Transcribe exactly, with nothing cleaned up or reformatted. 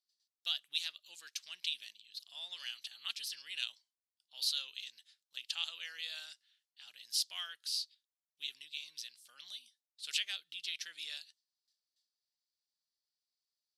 But we have over twenty venues all around town, not just in Reno, also in Lake Tahoe area, out in Sparks. We have new games in Fernley. So check out D J Trivia